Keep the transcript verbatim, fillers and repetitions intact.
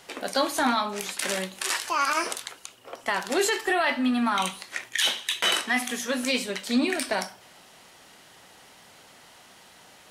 Потом сама будешь строить? Да. Так, будешь открывать Мини Маус? Настюш, вот здесь вот тяни вот так.